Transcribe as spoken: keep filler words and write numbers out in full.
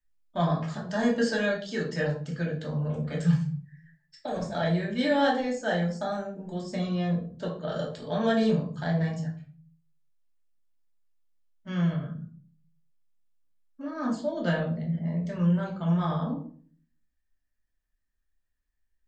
まあ、かだいぶそれは木をてらってくると思うけど。しかもさ、指輪でさ、予算ごせんえんとかだとあんまりいいもの買えないじゃん。うん。まあ、そうだよね。でもなんかまあ、